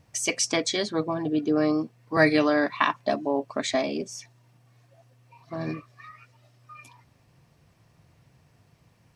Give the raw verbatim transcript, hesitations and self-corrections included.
six stitches, we're going to be doing regular half double crochets. One,